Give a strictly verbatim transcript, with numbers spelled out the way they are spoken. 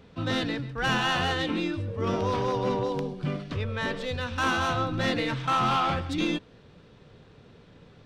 Many pride you broke. Imagine how many hearts you